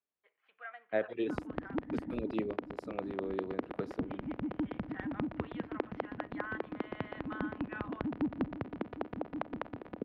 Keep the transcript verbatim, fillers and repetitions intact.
E sicuramente Eh, per sarebbe il una s cosa stesso motivo stesso motivo io que per questo Sì, sì, sì, sì, ceh ma poi io sono appassionata di anime, manga, ho